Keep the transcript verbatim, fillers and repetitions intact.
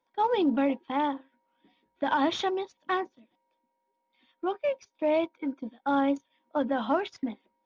Going very far, the alchemist answered, looking straight into the eyes of the horseman